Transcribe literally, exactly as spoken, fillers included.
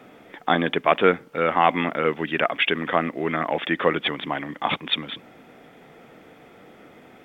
eine Debatte äh, haben, äh, wo jeder abstimmen kann, ohne auf die Koalitionsmeinung achten zu müssen.